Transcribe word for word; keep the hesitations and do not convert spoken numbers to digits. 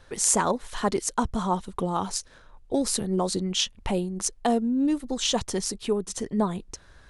itself had its upper half of glass, also in lozenge panes. A movable shutter secured it at night.